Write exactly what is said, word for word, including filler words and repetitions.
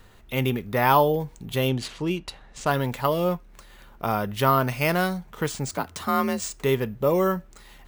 Andy McDowell, James Fleet, Simon Kello, uh, John Hanna, Kristen Scott Thomas, David Bower,